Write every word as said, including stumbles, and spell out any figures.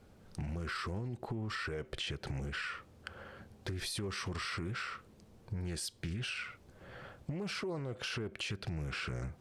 Мышонку шепчет мышь: «Ты все шуршишь? Не спишь?» Мышонок шепчет мыши: